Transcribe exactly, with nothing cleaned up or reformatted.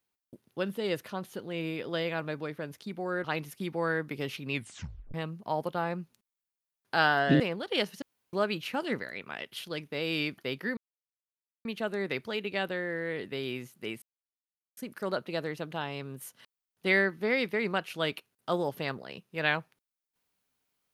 Wednesday is constantly laying on my boyfriend's keyboard, behind his keyboard, because she needs him all the time. Uh, and Lydia specifically love each other very much. Like, they they groom each other, they play together, they they sleep curled up together sometimes. They're very, very much like a little family, you know?